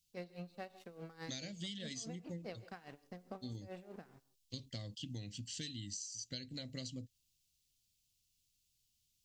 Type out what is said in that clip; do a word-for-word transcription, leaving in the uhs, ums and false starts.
que a gente achou, mas... Maravilha, isso me conta. Cara, sempre vamos te ajudar. Total, que bom, fico feliz. Espero que na próxima